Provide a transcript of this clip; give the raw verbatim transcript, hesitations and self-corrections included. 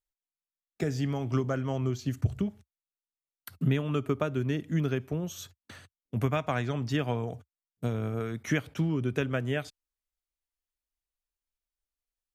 quasiment globalement nocive pour tout, mais on ne peut pas donner une réponse. On ne peut pas, par exemple, dire euh, euh, cuire tout de telle manière.